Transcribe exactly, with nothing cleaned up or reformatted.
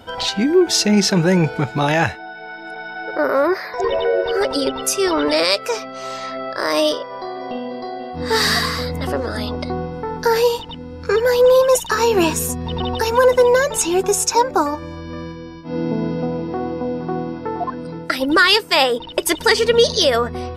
Did you say something, Maya? Uh, not you too, Nick. I... Never mind. I... My name is Iris. I'm one of the nuns here at this temple. I'm Maya Fey. It's a pleasure to meet you.